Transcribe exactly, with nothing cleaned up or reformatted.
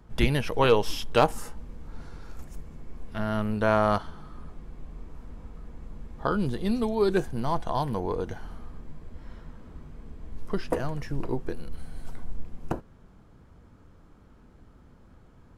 Danish oil stuff, and uh, hardens in the wood, not on the wood. Push down to open.